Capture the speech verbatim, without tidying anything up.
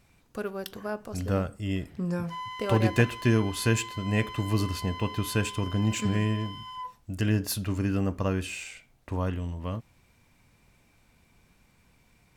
Първо е това, после... Да, и да. То детето те усеща, не е като възрастния, то те усеща органично mm-hmm. и дали да ти се довери да направиш това или онова.